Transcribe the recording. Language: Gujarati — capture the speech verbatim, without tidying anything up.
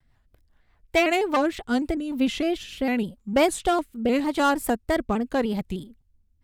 તેણે વર્ષ અંતની વિશેષ શ્રેણી બેસ્ટ ઓફ બે હજાર સત્તર પણ કરી હતી.